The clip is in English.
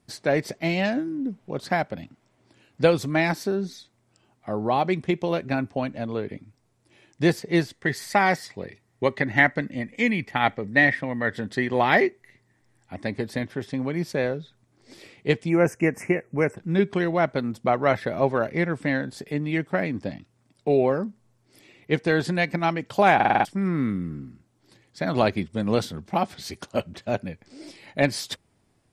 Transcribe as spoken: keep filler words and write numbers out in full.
States, and what's happening? Those masses are robbing people at gunpoint and looting. This is precisely what can happen in any type of national emergency, like, I think it's interesting what he says, if the U S gets hit with nuclear weapons by Russia over our interference in the Ukraine thing, or if there's an economic collapse. Hmm, sounds like he's been listening to Prophecy Club, doesn't it? And st-